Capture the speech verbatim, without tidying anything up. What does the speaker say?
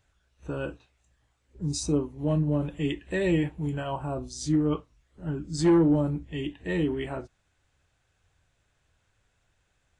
that instead of one one eight A, we now have zero, uh, zero one eight A, we have